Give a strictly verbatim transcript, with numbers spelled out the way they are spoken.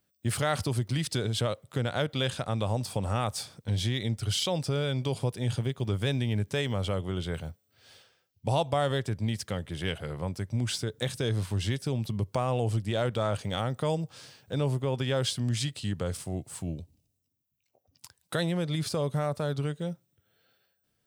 Je vraagt of ik liefde zou kunnen uitleggen aan de hand van haat. Een zeer interessante en toch wat ingewikkelde wending in het thema, zou ik willen zeggen. Behapbaar werd het niet, kan ik je zeggen. Want ik moest er echt even voor zitten om te bepalen of ik die uitdaging aan kan en of ik wel de juiste muziek hierbij voel. Kan je met liefde ook haat uitdrukken?